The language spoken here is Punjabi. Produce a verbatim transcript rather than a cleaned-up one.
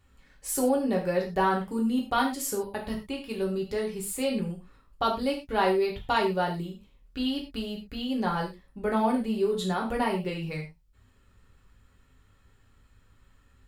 ਸੋਨਨਗਰ ਦਾਨਕੁਨੀ ਪੰਜ ਸੌ ਅਠੱਤੀ ਕਿਲੋਮੀਟਰ ਹਿੱਸੇ ਨੂੰ ਪਬਲਿਕ ਪ੍ਰਾਈਵੇਟ ਭਾਈਵਾਲੀ ਪੀ ਪੀ ਪੀ ਨਾਲ ਬਣਾਉਣ ਦੀ ਯੋਜਨਾ ਬਣਾਈ ਗਈ ਹੈ।